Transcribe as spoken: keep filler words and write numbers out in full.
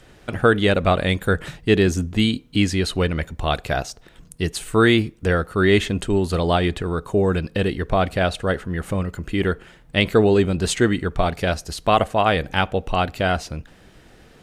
Haven't heard yet about Anchor, it is the easiest way to make a podcast. It's free. There are creation tools that allow you to record and edit your podcast right from your phone or computer. Anchor will even distribute your podcast to Spotify and Apple Podcasts and